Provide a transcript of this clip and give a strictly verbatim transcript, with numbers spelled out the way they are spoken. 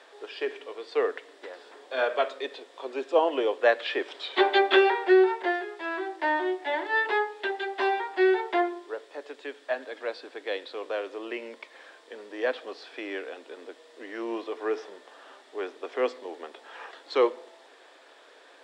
the shift of a third. Yes. Uh, but it consists only of that shift. Repetitive and aggressive again. So there is a link in the atmosphere and in the use of rhythm with the first movement. So